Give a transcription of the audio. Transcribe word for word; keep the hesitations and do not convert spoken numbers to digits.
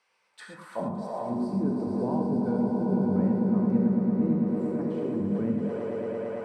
too fast. You see that the bar will go all red, and I'll get a really flashing red